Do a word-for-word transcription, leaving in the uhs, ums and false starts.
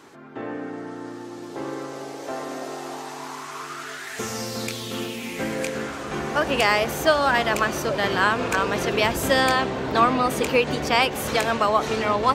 Okay guys, so I dah masuk dalam uh, macam biasa, normal security checks. Jangan bawa mineral water